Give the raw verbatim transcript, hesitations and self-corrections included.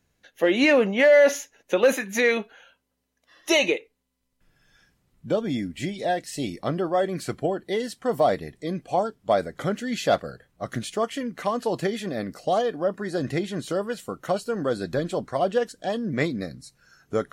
for you and yours to listen to. Dig it. W G X C underwriting support is provided in part by The Country Shepherd, a construction consultation and client representation service for custom residential projects and maintenance. The